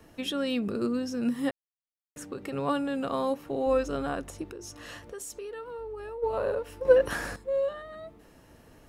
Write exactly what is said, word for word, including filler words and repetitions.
usually moves and Wiccan one and all fours on that type of the speed of a werewolf.